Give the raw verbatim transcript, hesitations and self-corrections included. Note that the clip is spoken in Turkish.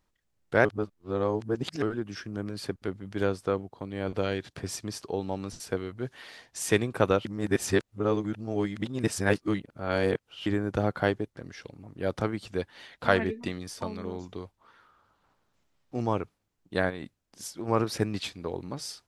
Ben ben öyle düşünmemin sebebi biraz daha bu konuya dair pesimist olmamın sebebi senin kadar midesi Brawl uyumu o gibi yine sen birini daha kaybetmemiş olmam. Ya tabii ki de Umarım kaybettiğim insanlar olmaz. oldu. Umarım. Yani s- umarım senin için de olmaz.